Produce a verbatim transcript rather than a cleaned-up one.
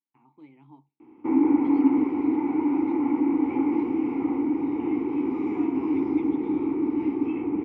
茶会，然后